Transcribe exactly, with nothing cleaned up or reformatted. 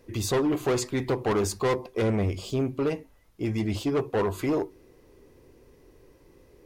El episodio fue escrito por Scott M. Gimple y dirigido por Phil